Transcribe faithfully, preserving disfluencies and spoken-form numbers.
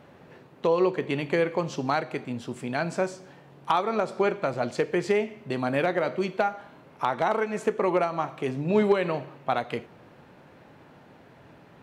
todo lo que tiene que ver con su marketing, sus finanzas, abran las puertas al C P C de manera gratuita, agarren este programa que es muy bueno para que